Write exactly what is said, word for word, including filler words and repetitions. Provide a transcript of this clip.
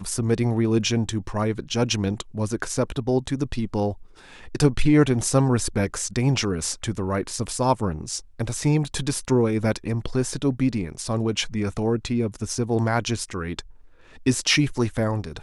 submitting religion to private judgment was acceptable to the people, it appeared in some respects dangerous to the rights of sovereigns, and seemed to destroy that implicit obedience on which the authority of the civil magistrate is chiefly founded.